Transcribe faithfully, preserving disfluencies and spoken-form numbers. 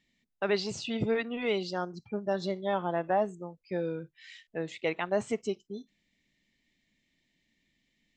Ah ben, j'y suis venue et j'ai un diplôme d'ingénieur à la base, donc euh, euh, je suis quelqu'un d'assez technique.